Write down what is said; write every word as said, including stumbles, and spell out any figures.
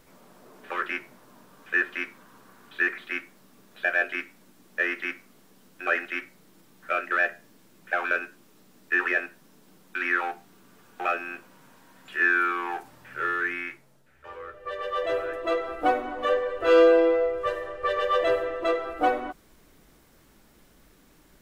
forty, fifty, sixty, seventy, eighty, ninety, hundred, thousand, billion, zero, one, two, three, four, five.